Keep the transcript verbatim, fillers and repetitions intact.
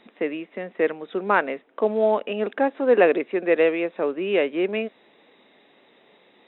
se dicen ser musulmanes, como en el caso de la agresión de Arabia Saudí a Yemen